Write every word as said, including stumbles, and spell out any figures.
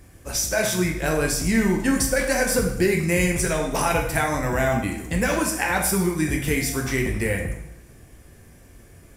especially L S U, you expect to have some big names and a lot of talent around you. And that was absolutely the case for Jayden Daniels.